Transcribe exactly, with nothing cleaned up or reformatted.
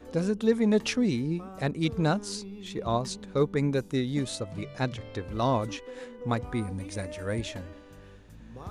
"Does it live in a tree and eat nuts?" she asked, hoping that the use of the adjective large might be an exaggeration.